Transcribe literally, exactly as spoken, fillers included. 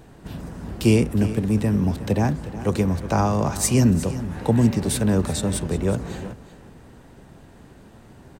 que nos permiten mostrar lo que hemos estado haciendo como institución de educación superior